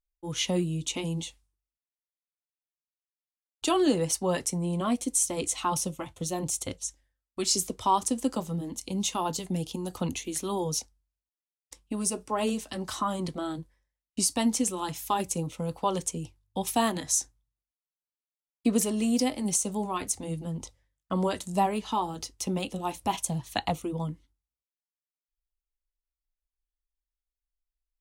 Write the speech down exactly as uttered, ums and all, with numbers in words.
will show you change. John Lewis worked in the United States House of Representatives, which is the part of the government in charge of making the country's laws. He was a brave and kind man who spent his life fighting for equality, or fairness. He was a leader in the civil rights movement and worked very hard to make life better for everyone.